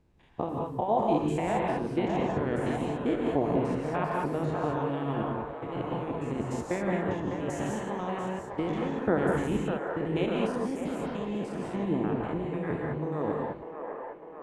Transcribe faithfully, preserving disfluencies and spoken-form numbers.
Of all the accidental Bitcoin is absolutely unknown. It is experimentally centralized in currency, the native systems in the world.